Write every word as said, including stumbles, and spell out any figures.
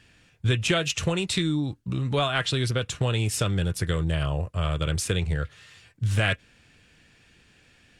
The judge, twenty-two, well, actually, it was about twenty some minutes ago now uh, that I'm sitting here, that